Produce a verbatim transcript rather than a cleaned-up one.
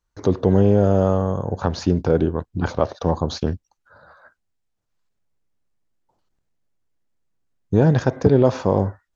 تلتمية وخمسين تقريبا، داخل على تلتمية وخمسين. يعني خدت لي لفة اه.